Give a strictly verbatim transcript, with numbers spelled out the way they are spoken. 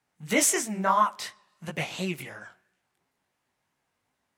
This is not the behavior